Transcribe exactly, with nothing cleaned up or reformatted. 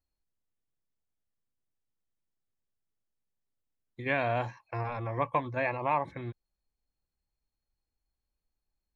ياه، انا الرقم ده يعني انا اعرف ان